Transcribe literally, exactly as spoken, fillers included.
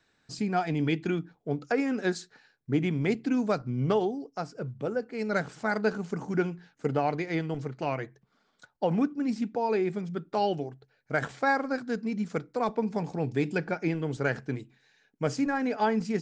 Sina en die Metro onteien is met die Metro wat nul as 'n billike en regverdige vergoeding vir daardie eiendom verklaar het. Al moet munisipale heffings betaal word, regverdig dit nie die vertrapping van grondwetlike eiendomsregte nie. Masina en die A N C